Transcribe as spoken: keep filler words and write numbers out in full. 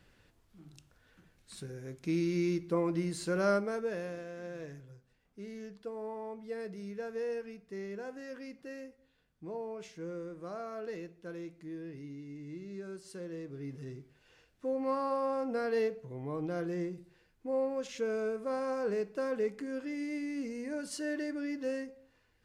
Ceux qui t'ont dit cela, ma belle, ils t'ont bien dit la vérité, la vérité. Mon cheval est à l'écurie, c'est les bridés. Pour m'en aller, pour m'en aller, mon cheval est à l'écurie, c'est les bridés.